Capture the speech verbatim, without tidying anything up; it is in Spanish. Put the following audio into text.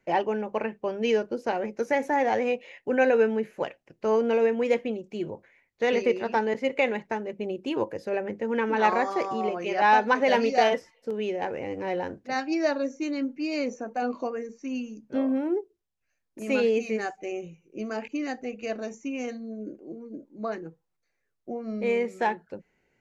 algo no correspondido, tú sabes. Entonces esas edades uno lo ve muy fuerte, todo uno lo ve muy definitivo. Entonces le estoy Sí. tratando de decir que no es tan definitivo, que solamente es una mala racha y le No, y queda más aparte de la la mitad de vida, su vida en adelante. la vida recién empieza tan jovencito. Ujú. Sí, sí, sí. Imagínate, imagínate que recién un, bueno, un, Exacto.